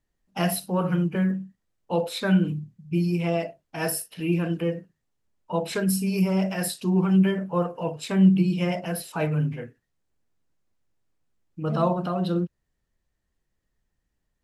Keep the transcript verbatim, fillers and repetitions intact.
S four hundred, option B है S three hundred, option C है S two hundred और option D है S five hundred. बताओ बताओ जल्दी।